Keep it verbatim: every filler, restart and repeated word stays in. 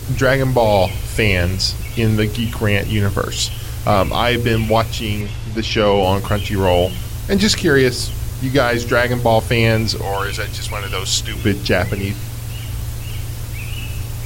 Dragon Ball fans in the Geek Rant universe. Um, I've been watching the show on Crunchyroll, and just curious, you guys Dragon Ball fans, or is that just one of those stupid Japanese